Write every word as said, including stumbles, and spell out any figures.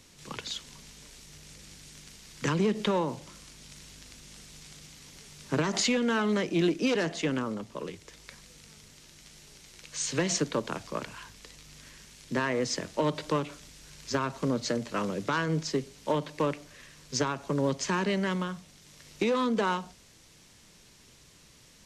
sporazuma. Da li je to racionalna ili iracionalna politika? Sve se to tako radi. Daje se otpor zakonu o centralnoj banci, otpor zakonu o carinama i onda